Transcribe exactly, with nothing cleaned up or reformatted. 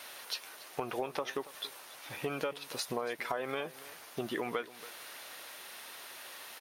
und runterschluckt, verhindert, dass neue Keime in die Umwelt